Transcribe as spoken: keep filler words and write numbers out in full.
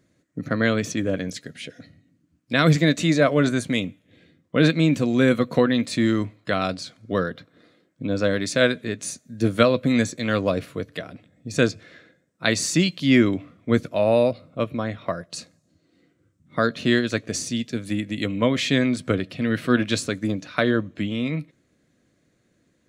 We primarily see that in Scripture. Now he's going to tease out, what does this mean? What does it mean to live according to God's word? And as I already said, it's developing this inner life with God. He says, I seek you with all of my heart. Heart here is like the seat of the, the emotions, but it can refer to just like the entire being.